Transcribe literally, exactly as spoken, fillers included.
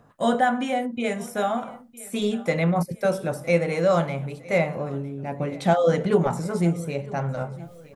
O también pienso, sí, tenemos estos, los edredones, ¿viste? O el acolchado de plumas, eso sí sigue estando.